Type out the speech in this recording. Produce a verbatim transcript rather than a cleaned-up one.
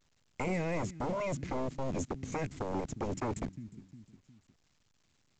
A I is only as powerful as the platform it's built into.